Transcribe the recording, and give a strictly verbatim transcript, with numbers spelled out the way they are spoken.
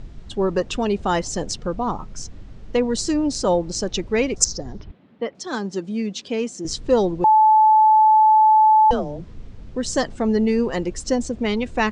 were but twenty-five cents per box. They were soon sold to such a great extent that tons of huge cases filled with were sent from the new and extensive manufacturing